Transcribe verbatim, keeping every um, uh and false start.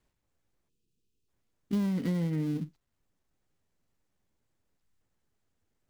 음, 음.